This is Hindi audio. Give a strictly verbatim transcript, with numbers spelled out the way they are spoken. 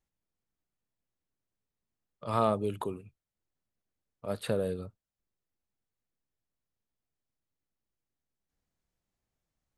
हाँ बिल्कुल। अच्छा रहेगा।